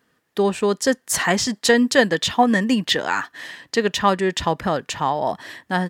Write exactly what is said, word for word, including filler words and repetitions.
多说，这才是真正的超能力者啊！这个钞就是钞票的钞哦。那